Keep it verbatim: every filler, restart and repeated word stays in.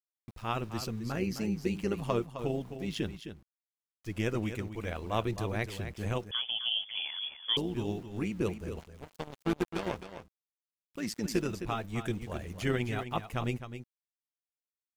part of this amazing beacon of hope called Vision. Together we can put our love into action to help build or rebuild their life. Please consider the part you can play during our upcoming